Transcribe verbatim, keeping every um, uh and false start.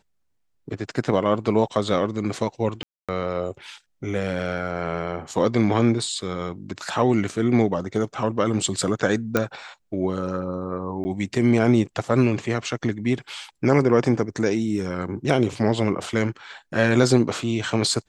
بتتكتب على أرض الواقع زي أرض النفاق برضه. آه، لفؤاد المهندس، آه، بتتحول لفيلم وبعد كده بتتحول بقى لمسلسلات عدة و... وبيتم يعني التفنن فيها بشكل كبير. إنما دلوقتي أنت بتلاقي، آه، يعني في معظم الأفلام، آه، لازم يبقى فيه خمس ست